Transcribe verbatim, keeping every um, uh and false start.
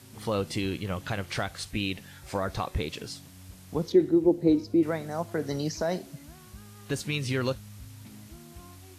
flow to, you know, kind of track speed for our top pages. What's your Google page speed right now for the new site? This means you're looking